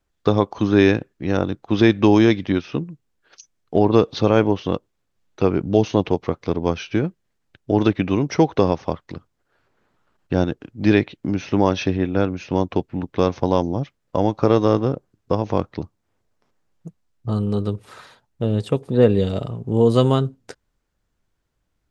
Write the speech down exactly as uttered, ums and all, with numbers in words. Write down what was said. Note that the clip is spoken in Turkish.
Daha kuzeye yani kuzey doğuya gidiyorsun. Orada Saraybosna tabii Bosna toprakları başlıyor. Oradaki durum çok daha farklı. Yani direkt Müslüman şehirler, Müslüman topluluklar falan var. Ama Karadağ'da daha farklı. Anladım. Ee, çok güzel ya. Bu o zaman